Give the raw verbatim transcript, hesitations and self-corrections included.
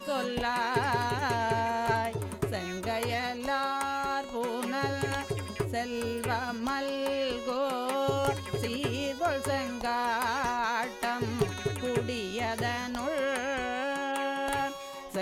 சொல்லாய் செங்கையலார் பூனல் செல்வமல்கோ சீர்கொள் செங்காட்டம் குடியதனுள்